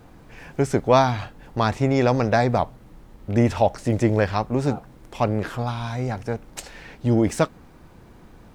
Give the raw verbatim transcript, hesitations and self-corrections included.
รู้สึกว่ามาที่นี่แล้วมันได้แบบดีท็อกซ์จริงๆเลยครับรู้สึกผ่อนคลายอยากจะอยู่อีกสัก